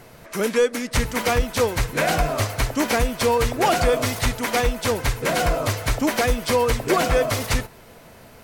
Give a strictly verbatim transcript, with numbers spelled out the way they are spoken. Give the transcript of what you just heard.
Twende bichi tukaenjoy leo, tukaenjoy wote bichi tukaenjoy leo, tukaenjoy twende bichi.